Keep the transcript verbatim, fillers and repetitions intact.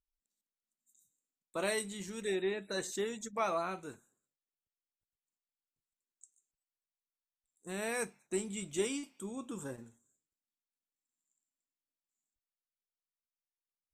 Praia de Jurerê tá cheio de balada. É, tem D J e tudo, velho.